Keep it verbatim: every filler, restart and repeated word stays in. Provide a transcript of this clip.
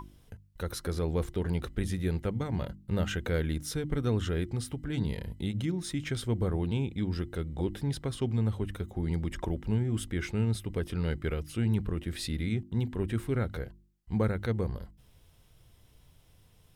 Как сказал во вторник президент Обама, наша коалиция продолжает наступление. ИГИЛ сейчас в обороне и уже как год не способна на хоть какую-нибудь крупную и успешную наступательную операцию ни против Сирии, ни против Ирака. Барак Обама.